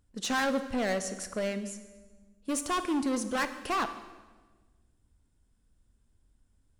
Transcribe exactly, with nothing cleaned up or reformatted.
The child of Paris exclaims, "He is talking to his black cap!"